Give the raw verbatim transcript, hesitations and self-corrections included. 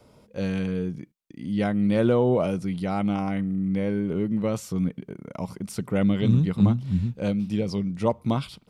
äh, Young Nello, also Jana Nell irgendwas, so eine, auch Instagrammerin, mhm, wie auch immer, mhm. ähm, die da so einen Drop macht.